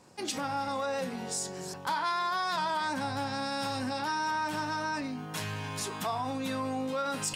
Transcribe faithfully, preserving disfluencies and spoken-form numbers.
Change my ways. I, so all your words